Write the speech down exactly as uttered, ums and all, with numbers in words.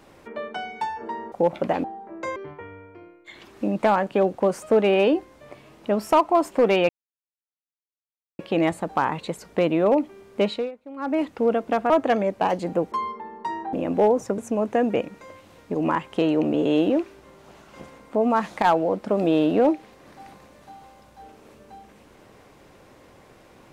Corpo da... Então, aqui eu costurei. Eu só costurei aqui nessa parte superior. Deixei aqui uma abertura para a outra metade do minha bolsa, eu também. Eu marquei o meio. Vou marcar o outro meio.